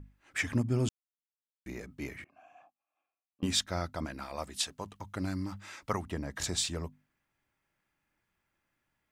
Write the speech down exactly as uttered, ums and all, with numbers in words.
Všechno bylo běžné. Nízká kamenná lavice pod oknem, proutěné křesílko,